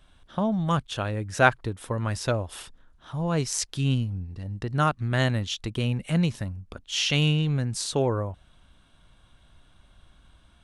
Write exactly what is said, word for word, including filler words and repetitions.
How much I exacted for myself, how I schemed and did not manage to gain anything but shame and sorrow.